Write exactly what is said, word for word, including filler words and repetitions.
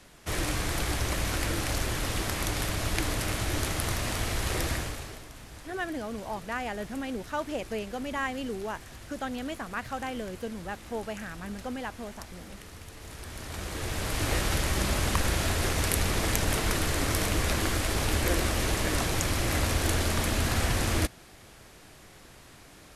ทำไมมันถึงเอาหนูออกได้อะแล้วทำไมหนูเข้าเพจตัวเองก็ไม่ได้ไม่รู้อะคือตอนนี้ไม่สามารถเข้าได้เลยจนหนูแบบโทรไปหามันมันก็ไม่รับโทรศัพท์หนู